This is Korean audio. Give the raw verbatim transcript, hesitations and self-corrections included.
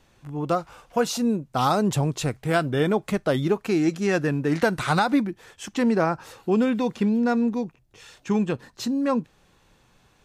보다 훨씬 나은 정책 대안 내놓겠다 이렇게 얘기해야 되는데 일단 단합이 숙제입니다. 오늘도 김남국, 조응천 친명